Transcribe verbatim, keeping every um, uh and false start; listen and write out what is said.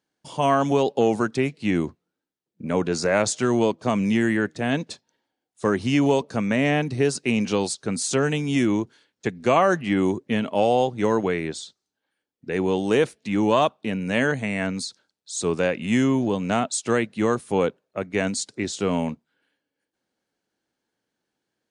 harm will overtake you. No disaster will come near your tent, for he will command his angels concerning you to guard you in all your ways. They will lift you up in their hands so that you will not strike your foot against a stone."